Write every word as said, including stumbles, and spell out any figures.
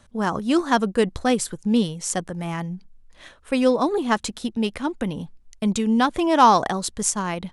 "Well, you'll have a good place with me," said the man, "for you'll only have to keep me company, and do nothing at all else beside."